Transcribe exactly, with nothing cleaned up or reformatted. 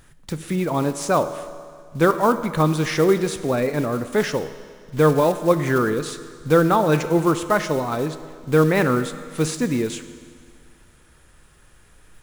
to feed on itself. Their art becomes a showy display and artificial, their wealth luxurious, their knowledge over-specialized, their manners fastidious.